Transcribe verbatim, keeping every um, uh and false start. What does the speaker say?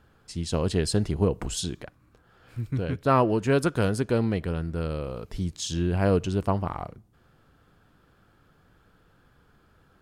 吸收，而且身体会有不适感。对，那我觉得这可能是跟每个人的体质，还有就是方法